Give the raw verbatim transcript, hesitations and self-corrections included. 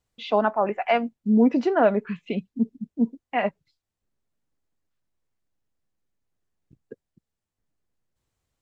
show na Paulista é muito dinâmico, assim. É.